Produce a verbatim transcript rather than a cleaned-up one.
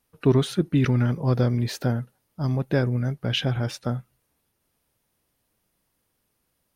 درسته بیرونن آدم نیستن اما درونن بشر هستن.